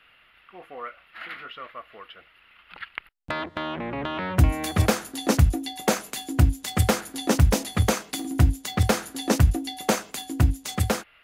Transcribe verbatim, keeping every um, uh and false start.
Go for it. Give yourself a fortune.